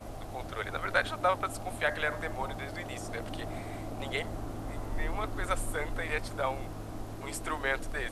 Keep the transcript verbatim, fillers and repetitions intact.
do controle. Na verdade já dava pra desconfiar que ele era um demônio desde o início, né? Porque ninguém, nenhuma coisa santa iria te dar um, um instrumento desse.